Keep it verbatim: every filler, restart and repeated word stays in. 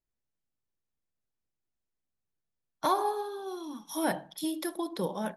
ああ、はい。聞いたことあ